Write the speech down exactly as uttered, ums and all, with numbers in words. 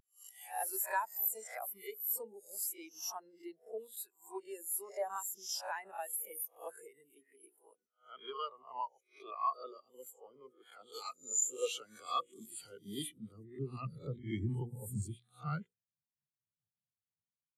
Also es gab tatsächlich auf dem Weg zum Berufsleben schon den Punkt, wo dir so dermaßen Steine als Felsbröcke in den Weg gelegt wurden. Ja, mir war dann aber auch klar, alle anderen Freunde und Bekannte hatten einen Führerschein gehabt und ich halt nicht. Und da hat die Behinderung offensichtlich halt.